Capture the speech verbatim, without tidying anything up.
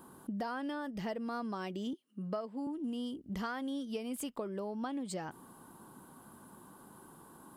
ದಾನ ಧರ್ಮ ಮಾಡಿ ಬಹು ನೀ ಧಾನಿ ಎನಿಸಿಕೊಳ್ಳೋ ಮನುಜ.